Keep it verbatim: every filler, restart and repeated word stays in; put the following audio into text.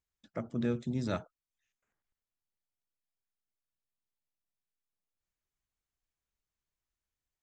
para poder utilizar.